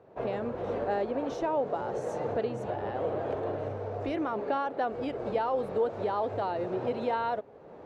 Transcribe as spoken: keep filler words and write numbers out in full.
Ja viņi šaubās par izvēli, pirmām kārtām ir jāuzdot jautājumi, ir jārunā.